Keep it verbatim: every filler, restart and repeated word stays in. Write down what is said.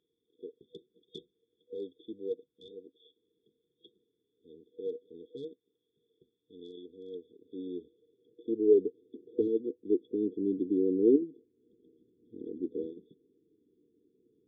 old keyboard edit and pull it from the front. And then you have the keyboard plug that's going to need to be removed. And it'll be done.